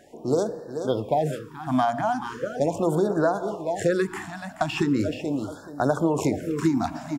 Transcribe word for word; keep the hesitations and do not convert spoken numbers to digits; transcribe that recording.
למרכז המעגל, ואנחנו עוברים לחלק השני. אנחנו הולכים פרימה.